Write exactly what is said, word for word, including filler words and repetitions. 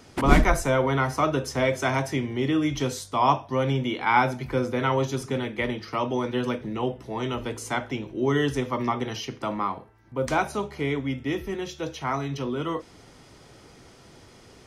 But like I said, when I saw the text, I had to immediately just stop running the ads because then I was just gonna get in trouble and there's like no point of accepting orders if I'm not gonna ship them out. But that's okay, we did finish the challenge a little